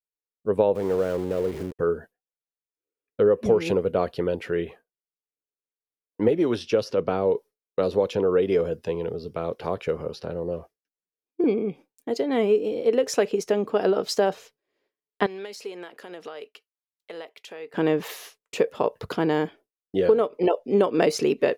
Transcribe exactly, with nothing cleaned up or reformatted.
revolving around Nellie Hooper, or a portion mm-hmm. of a documentary. Maybe it was just about, I was watching a Radiohead thing and it was about talk show host. I don't know. Hmm. I don't know. It looks like he's done quite a lot of stuff, and mostly in that kind of like electro kind of trip hop kind of. Yeah. Well, not not not mostly, but